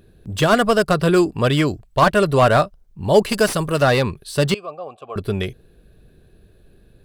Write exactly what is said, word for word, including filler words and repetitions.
జానపద కథలు మరియు పాటల ద్వారా మౌఖిక సంప్రదాయం సజీవంగా ఉంచబడుతుంది.